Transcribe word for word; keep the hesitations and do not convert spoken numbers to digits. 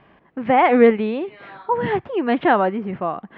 vet really oh wait I think you mentioned about this before